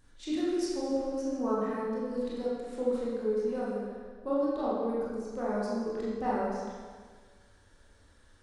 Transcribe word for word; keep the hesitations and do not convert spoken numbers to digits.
She took his full paws in one hand and lifted up the forefinger with the other, while the dog wrinkled his brows and looked embarrassed.